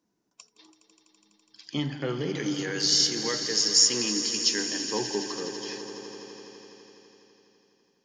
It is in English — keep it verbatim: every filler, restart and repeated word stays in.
In her later years, she worked as a singing teacher and vocal coach.